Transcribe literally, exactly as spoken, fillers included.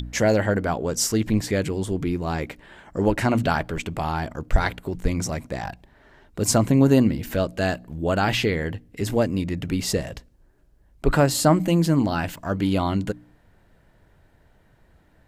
Trevor heard about what sleeping schedules will be like, or what kind of diapers to buy, or practical things like that. But something within me felt that what I shared is what needed to be said. Because some things in life are beyond the